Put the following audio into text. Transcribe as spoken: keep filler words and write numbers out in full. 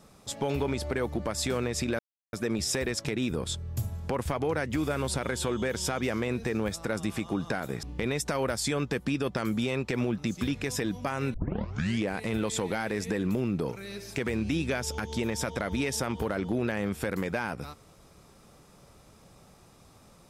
Pongo mis preocupaciones y las de mis seres queridos. Por favor, ayúdanos a resolver sabiamente nuestras dificultades. En esta oración te pido también que multipliques el pan día en los hogares del mundo, que bendigas a quienes atraviesan por alguna enfermedad,